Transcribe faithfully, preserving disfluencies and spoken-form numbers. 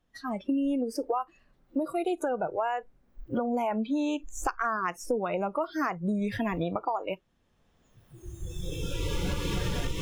ค่ะที่นี่รู้สึกว่าไม่ค่อยได้เจอแบบว่าโรงแรมที่สะอาดสวยแล้วก็หาดดีขนาดนี้มาก่อนเลย